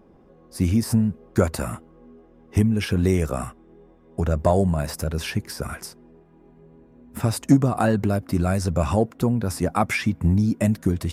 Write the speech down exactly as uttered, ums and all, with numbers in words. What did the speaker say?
Sie hießen Götter, himmlische Lehrer oder Baumeister des Schicksals. Fast überall bleibt die leise Behauptung, dass ihr Abschied nie endgültig